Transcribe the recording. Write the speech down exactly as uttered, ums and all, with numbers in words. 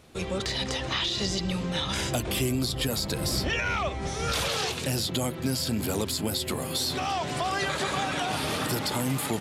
We will turn to ashes in your mouth. A king's justice. You! As darkness envelops Westeros. Go! Follow your commander! The time for